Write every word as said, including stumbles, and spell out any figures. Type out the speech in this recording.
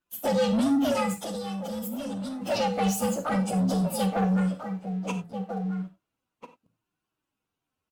Posteriormente, los clientes refuerzan su contingencia por mar.